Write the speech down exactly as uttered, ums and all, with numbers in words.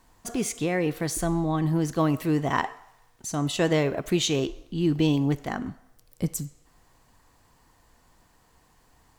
must be scary for someone who is going through that. So I'm sure they appreciate you being with them. It's